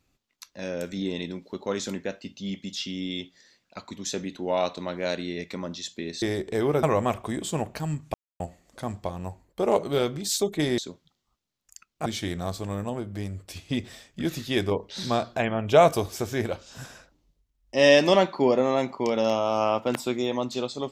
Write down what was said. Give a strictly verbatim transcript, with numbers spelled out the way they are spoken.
eh, vieni? Dunque, quali sono i piatti tipici a cui tu sei abituato magari e che mangi spesso? E, e ora... Allora Marco, io sono campano, campano, però eh, visto che Su. di cena sono le nove e venti, io ti chiedo, ma hai mangiato stasera? Eh, non ancora, non ancora. Penso che mangerò solo